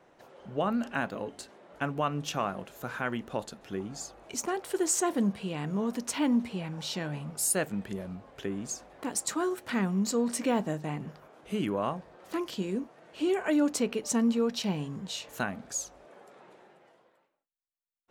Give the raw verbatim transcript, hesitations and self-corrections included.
One adult and one child for Harry Potter, please. Is that for the seven p m or the ten p m showing? seven p m, please. That's twelve pounds altogether then. Here you are. Thank you. Here are your tickets and your change. Thanks.